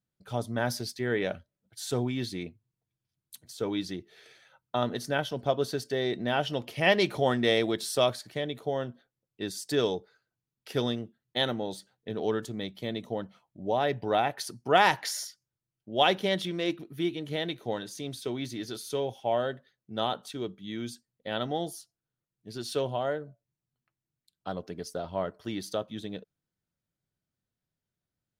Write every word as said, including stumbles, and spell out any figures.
cause mass hysteria. It's so easy. It's so easy. Um, it's National Publicist Day, National Candy Corn Day, which sucks. Candy corn is still killing animals in order to make candy corn. Why Brax? Brax! Why can't you make vegan candy corn? It seems so easy. Is it so hard not to abuse animals? Is it so hard? I don't think it's that hard. Please stop using it.